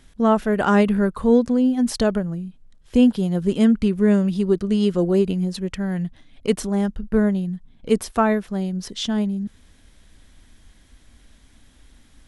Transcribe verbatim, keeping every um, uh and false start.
Lawford eyed her coldly and stubbornly, thinking of the empty room he would leave awaiting his return, its lamp burning, its fire flames shining.